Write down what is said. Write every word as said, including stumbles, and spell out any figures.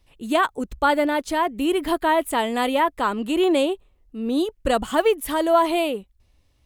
या उत्पादनाच्या दीर्घकाळ चालणाऱ्या कामगिरीने मी प्रभावित झालो आहे.